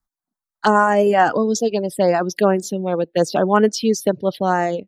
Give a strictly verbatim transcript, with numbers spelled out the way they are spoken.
I, uh what was I gonna say? I was going somewhere with this. I wanted to simplify